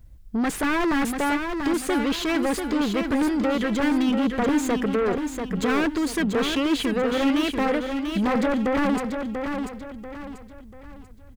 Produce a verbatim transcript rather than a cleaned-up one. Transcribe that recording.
मसाल आस्ते तुस विषय वस्तु विपणन दे रुझानें गी पढ़ी सकदे हो जां तुस विशेष विवरणें पर नजर दौड़ाई